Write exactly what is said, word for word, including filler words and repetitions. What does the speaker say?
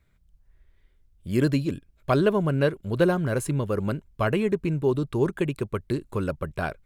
இறுதியில், பல்லவ மன்னர் முதலாம் நரசிம்மவர்மன் படையெடுப்பின் போது தோற்கடிக்கப்பட்டு கொல்லப்பட்டார்.